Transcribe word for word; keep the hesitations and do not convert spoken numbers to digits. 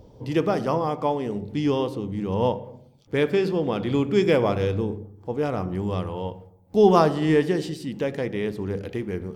ဒီတစ်ပတ်ရောင်းအားကောင်းရင်ပြီးရောဆိုပြီးတော့ဘယ် Facebook မှာဒီလိုတွေ့ခဲ့ပါတယ်လို့ဖော်ပြတာမျိုးကတော့ကိုယ်ပါရည်ရချက်ရှိရှိတိုက်ခိုက်တယ်ဆိုတဲ့အဓိပ္ပာယ်မျိုး